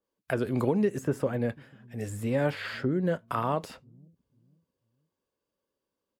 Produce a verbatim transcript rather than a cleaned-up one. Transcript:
Also im Grunde ist es so eine, eine sehr schöne Art,